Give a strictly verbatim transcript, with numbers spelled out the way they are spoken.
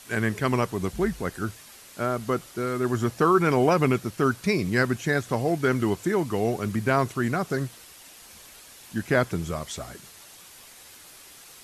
and then coming up with a flea flicker. Uh, but uh, there was a third and eleven at the thirteen. You have a chance to hold them to a field goal and be down three nothing. Your captain's offside.